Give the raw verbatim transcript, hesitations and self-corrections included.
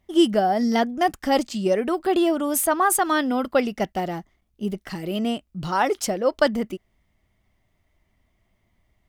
ಈಗೀಗ ಲಗ್ನದ್ ಖರ್ಚ್ ಎರ್ಡೂ ಕಡಿಯವ್ರು ಸಮಾಸಮಾ ನೋಡ್ಕೊಳಿಕತ್ತಾರ, ಇದ್ ಖರೇನೇ ಭಾಳ ಛಲೋ ಪದ್ಧತಿ.